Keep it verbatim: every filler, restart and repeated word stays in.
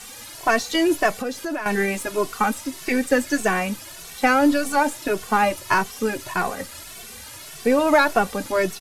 Questions that push the boundaries of what constitutes as design challenges us to apply its absolute power. We will wrap up with words